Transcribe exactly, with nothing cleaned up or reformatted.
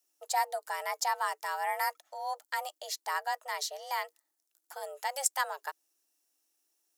तुमच्या दुकानाच्या वातावरणात ऊब आनी इश्टागत नाशिल्ल्यान खंत दिसता म्हाका.